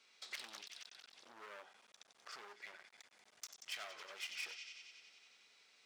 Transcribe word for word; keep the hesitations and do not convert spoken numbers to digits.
who were a cruel parent-child relationship.